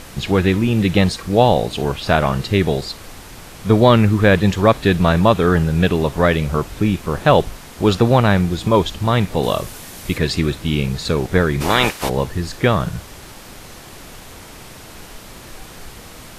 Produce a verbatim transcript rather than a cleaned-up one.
is where they leaned against walls or sat on tables. The one who had interrupted my mother in the middle of writing her plea for help was the one I was most mindful of, because he was being so very mindful of his gun.